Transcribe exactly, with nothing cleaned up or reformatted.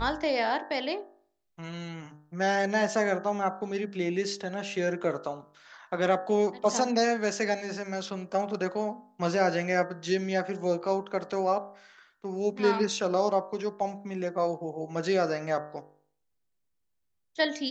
हाल थे यार पहले। हम्म मैं ना ऐसा करता हूँ, मैं आपको मेरी प्लेलिस्ट है ना शेयर करता हूँ। अगर आपको अच्छा। पसंद है वैसे गाने से मैं सुनता हूँ तो देखो मजे आ जाएंगे। आप जिम या फिर वर्कआउट करते हो आप, तो वो हाँ, प्लेलिस्ट चलाओ और आपको जो पंप मिलेगा, ओ हो हो मजे आ जाएंगे आपको। चल ठीक।